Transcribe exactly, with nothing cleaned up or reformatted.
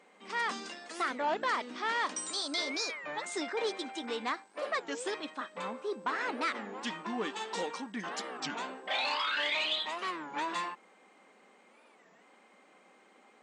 ค่ะสามร้อยบาทค่ะนี่นี่นี่หนังสือเขาดีจริงๆเลยนะน่าจะซื้อไปฝากน้องที่บ้านน่ะจริงด้วยของเขาดีจริงๆ